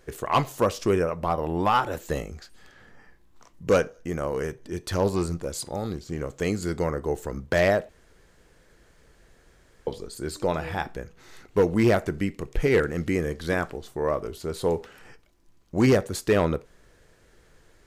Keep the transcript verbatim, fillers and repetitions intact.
I'm frustrated about a lot of things. But, you know, it, it tells us in Thessalonians, you know, things are going to go from bad. It's going to happen. But we have to be prepared and being examples for others. So we have to stay on the